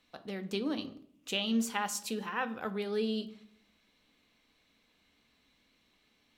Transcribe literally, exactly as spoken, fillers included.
what they're doing. James has to have a really